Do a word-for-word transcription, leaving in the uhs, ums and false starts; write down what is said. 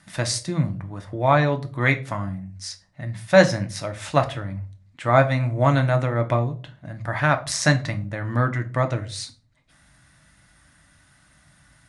festooned with wild grapevines, and pheasants are fluttering, driving one another about, and perhaps scenting their murdered brothers.